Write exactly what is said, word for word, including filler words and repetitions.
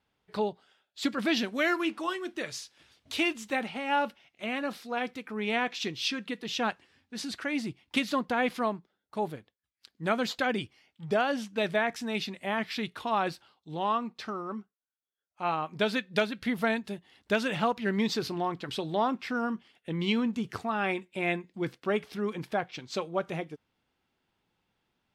supervision. Where are we going with this? Kids that have anaphylactic reaction should get the shot. This is crazy. Kids don't die from COVID. Another study, does the vaccination actually cause long-term, uh, does it does it prevent, does it help your immune system long-term? So long-term immune decline and with breakthrough infection. So what the heck?